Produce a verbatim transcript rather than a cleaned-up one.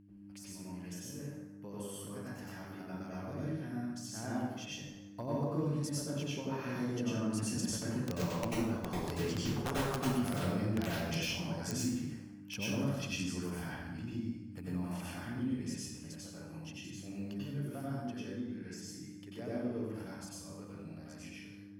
وقتی ما میرسه با سرعت تقریبا برابری هم سرد میشه. آگاهی نسبتش با هیجان نسبت داغی و خودکی خودمون فرایند روش شما اساسیه. شما وقتی چیزی رو فهمیدی به نافهمی رسیدی نسبت به اون چیز، ممکنه به فهم جدیدی رسیدی که در واقع فهم سابقمون نزدیک شده.